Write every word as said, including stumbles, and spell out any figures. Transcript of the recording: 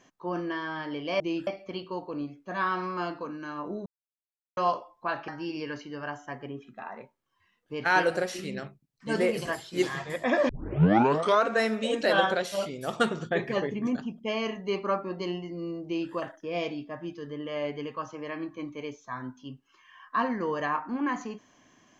con l'elettrico, con il tram, con Uber, qualche diglielo si dovrà sacrificare. Ah, lo trascino. Lo devi trascinare. Lo corda in vita esatto. E lo trascino. Perché altrimenti perde proprio del, dei quartieri, capito? Delle, delle cose veramente interessanti. Allora, una settimana